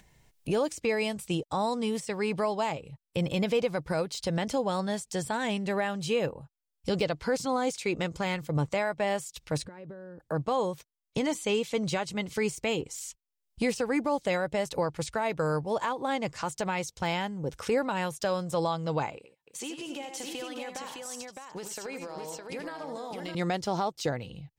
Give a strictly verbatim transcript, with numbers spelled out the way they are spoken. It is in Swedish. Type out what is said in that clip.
You'll experience the all-new Cerebral Way, an innovative approach to mental wellness designed around you. You'll get a personalized treatment plan from a therapist, prescriber, or both in a safe and judgment-free space. Your Cerebral therapist or prescriber will outline a customized plan with clear milestones along the way, so you can get to feeling your best. With Cerebral, you're not alone in your mental health journey.